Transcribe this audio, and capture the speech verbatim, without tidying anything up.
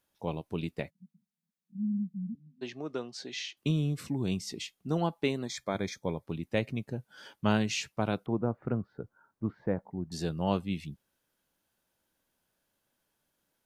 Escola Politécnica. Das mudanças e influências, não apenas para a Escola Politécnica, mas para toda a França do século dezenove e vinte.